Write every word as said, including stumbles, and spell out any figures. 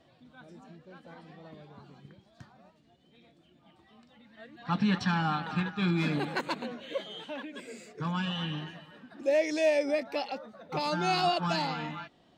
काफी अच्छा खेलते हुए गवाए देख ले वे का, कामे आवता